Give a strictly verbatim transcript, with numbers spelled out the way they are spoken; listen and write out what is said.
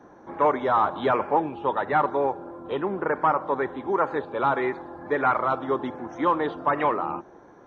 Victoria y Alfonso Gallardo en un reparto de figuras estelares de la radiodifusión española.